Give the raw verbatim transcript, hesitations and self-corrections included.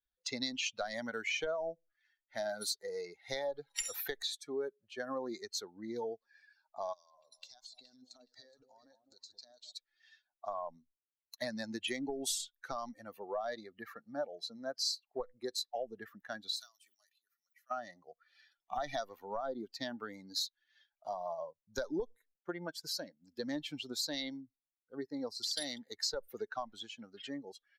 ten inch diameter shell, has a head affixed to it. Generally, it's a real uh, calfskin type head on it that's attached. Um, and then the jingles come in a variety of different metals, and that's what gets all the different kinds of sounds you might hear from a triangle. I have a variety of tambourines uh, that look pretty much the same. The dimensions are the same, everything else the same, except for the composition of the jingles.